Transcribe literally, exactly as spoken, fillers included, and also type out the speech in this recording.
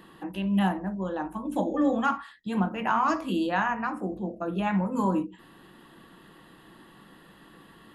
kem nền, nó vừa làm phấn phủ luôn đó. Nhưng mà cái đó thì nó phụ thuộc vào da mỗi người.